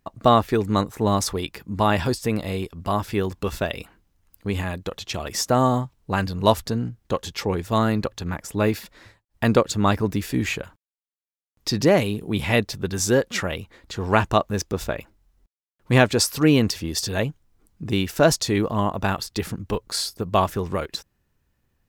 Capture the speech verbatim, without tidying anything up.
Barfield month last week by hosting a Barfield buffet. We had Doctor Charlie Starr, Landon Lofton, Doctor Troy Vine, Doctor Max Leif, and Doctor Michael D. Fuchsia. Today, we head to the dessert tray to wrap up this buffet. We have just three interviews today. The first two are about different books that Barfield wrote.